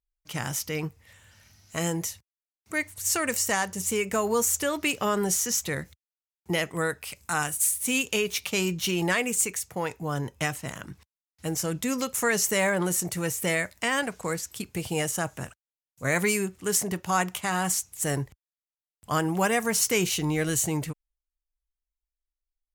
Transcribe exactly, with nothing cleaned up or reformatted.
casting. And we're sort of sad to see it go. We'll still be on the sister network, uh, C H K G ninety-six point one F M. And so do look for us there and listen to us there. And, of course, keep picking us up at wherever you listen to podcasts and on whatever station you're listening to